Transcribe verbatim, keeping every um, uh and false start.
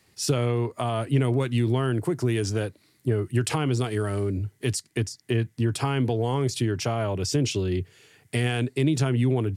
So, uh, you know, what you learn quickly is that, you know, your time is not your own. It's, it's, it, your time belongs to your child essentially. And anytime you want to